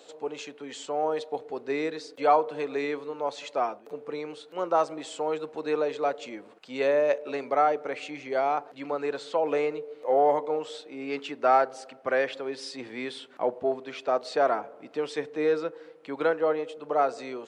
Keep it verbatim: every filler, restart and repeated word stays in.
por instituições, por poderes de alto relevo no nosso Estado. Cumprimos uma das missões do Poder Legislativo, que é lembrar e prestigiar de maneira solene órgãos e entidades que prestam esse serviço ao povo do Estado do Ceará. E tenho certeza que o Grande Oriente do Brasil,